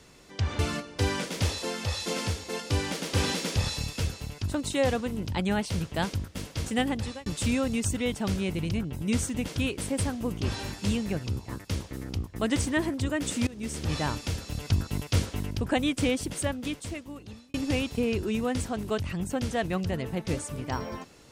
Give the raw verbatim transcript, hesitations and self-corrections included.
청취자 여러분 안녕하십니까? 지난 한 주간 주요 뉴스를 정리해드리는 뉴스 듣기 세상 보기 이은경입니다. 먼저 지난 한 주간 주요 뉴스입니다. 북한이 제십삼 기 최고 인민회의 대의원 선거 당선자 명단을 발표했습니다.